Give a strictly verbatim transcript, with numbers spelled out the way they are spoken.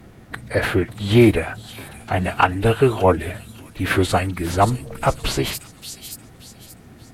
erfüllt jeder eine andere Rolle, die für sein Gesamtabsicht